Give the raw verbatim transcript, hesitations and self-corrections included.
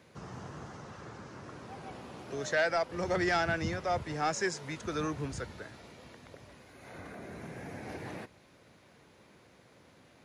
तो शायद आप लोग अभी यहाँ आना नहीं हो तो आप यहाँ से इस बीच को ज़रूर घूम सकते हैं।